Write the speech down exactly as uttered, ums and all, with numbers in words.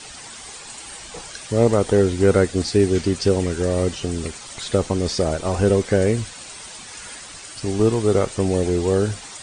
Right about there is good. I can see the detail in the garage and the stuff on the side. I'll hit OK. It's a little bit up from where we were.